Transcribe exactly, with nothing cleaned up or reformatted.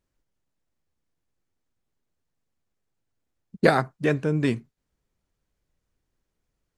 Ya, ya entendí.